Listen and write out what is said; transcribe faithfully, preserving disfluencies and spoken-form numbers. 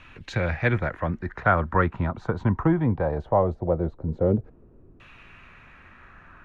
uh, ahead of that front, the cloud breaking up. So it's an improving day as far as the weather is concerned.